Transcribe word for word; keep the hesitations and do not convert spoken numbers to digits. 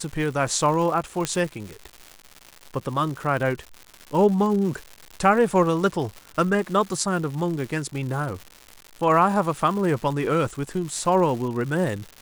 appear thy sorrow at forsaking it. But the man cried out, O Mung, tarry for a little, and make not the sign of Mung against me now. For I have a family upon the earth with whom sorrow will remain,